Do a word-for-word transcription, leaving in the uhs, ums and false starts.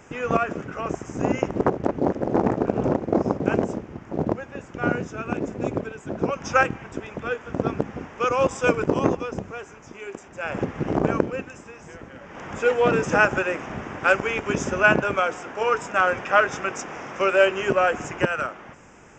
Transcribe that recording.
new life across the sea. And with this marriage, I like to think of it as a contract between both of them, but also with all of us present here today. We are witnesses to what is happening, and we wish to lend them our support and our encouragement for their new life together.